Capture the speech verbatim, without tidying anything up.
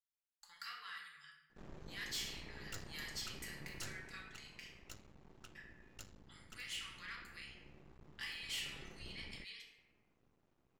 konka wanyuma yakihindura yakyeta People Republic. Omukweshongora kwe ayeshongwire ebye